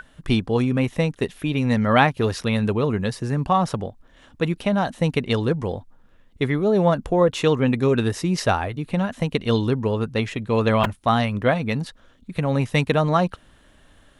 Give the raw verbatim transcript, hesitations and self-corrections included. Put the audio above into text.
people, you may think that feeding them miraculously in the wilderness is impossible, but you cannot think it illiberal. If you really want poor children to go to the seaside, you cannot think it illiberal that they should go there on flying dragons. You can only think it unlikely.